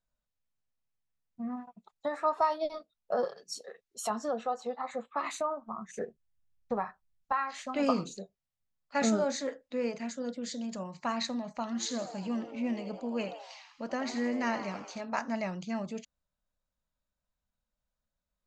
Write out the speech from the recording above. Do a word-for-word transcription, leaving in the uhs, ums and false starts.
嗯，其实说发音，呃，其实详细的说，其实它是发声方式，是吧？发声方对，式。他说的嗯是，对，他说的就是那种发声的方式和用用那个部位。我当时那两天吧，那两天我就